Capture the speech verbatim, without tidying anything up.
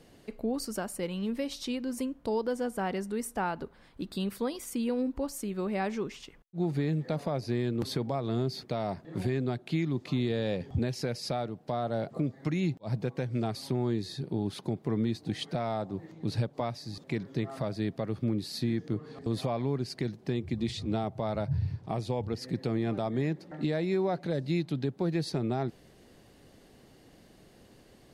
recursos a serem investidos em todas as áreas do Estado e que influenciam um possível reajuste. O governo está fazendo o seu balanço, está vendo aquilo que é necessário para cumprir as determinações, os compromissos do Estado, os repasses que ele tem que fazer para os municípios, os valores que ele tem que destinar para as obras que estão em andamento. E aí eu acredito, depois dessa análise,